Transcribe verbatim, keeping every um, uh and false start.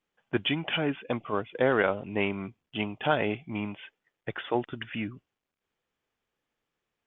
The Jingtai Emperor's area name "Jingtai" means "exalted view".